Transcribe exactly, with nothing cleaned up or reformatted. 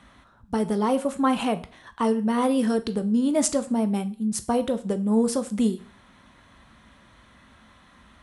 By the life of my head, I will marry her to the meanest of my men, in spite of the nose of thee.